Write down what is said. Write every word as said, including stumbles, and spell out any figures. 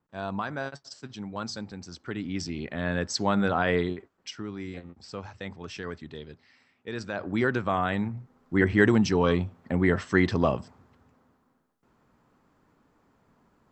Uh, my message in one sentence is pretty easy, and it's one that I truly am so thankful to share with you, David. It is that we are divine, we are here to enjoy, and we are free to love.